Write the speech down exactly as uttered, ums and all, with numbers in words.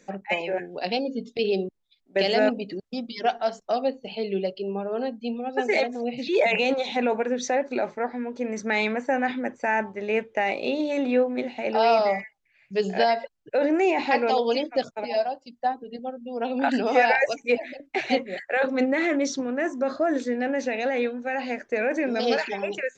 عارفة ايوه واغاني تتفهم. كلام بالظبط. بتقوليه بيرقص اه بس حلو، لكن مروانة دي معظم بس كلامها وحش في خالص. اغاني حلوه برضه بتشتغل في الافراح وممكن نسمعها، يعني مثلا احمد سعد اللي هي بتاع ايه اليوم الحلو ده. اه آه، بالظبط. اغنيه حلوه حتى اغنية لطيفه بصراحه. اختياراتي بتاعته دي برضو رغم ان هو اختياراتي دي وسيلة بس حلوة. رغم انها مش مناسبه خالص ان انا شغالها يوم فرح، اختياراتي مدمره ماشي يعني. حياتي.